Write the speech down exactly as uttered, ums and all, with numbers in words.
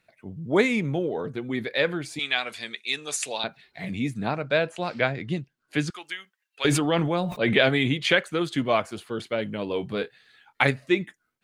way more than we've ever seen out of him in the slot, and he's not a bad slot guy. Again, physical dude, plays the run well. Like, I mean, he checks those two boxes for Spagnuolo, but I think